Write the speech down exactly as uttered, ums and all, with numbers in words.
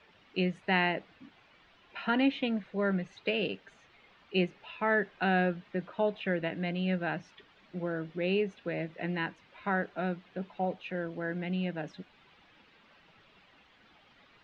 is that punishing for mistakes is part of the culture that many of us were raised with, and that's part of the culture where many of us